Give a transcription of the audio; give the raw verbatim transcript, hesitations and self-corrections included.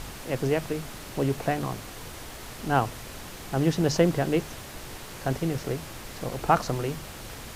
exactly what you plan on. Now, I'm using the same technique continuously, so approximately